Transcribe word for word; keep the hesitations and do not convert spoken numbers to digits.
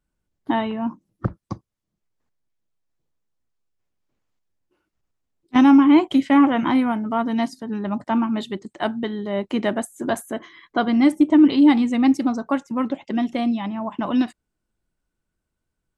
ايوه، انا معاكي فعلا. ايوه، ان بعض الناس في المجتمع مش بتتقبل كده. بس بس طب الناس دي تعمل ايه؟ يعني زي ما انتي ما ذكرتي برضو احتمال تاني، يعني هو احنا قلنا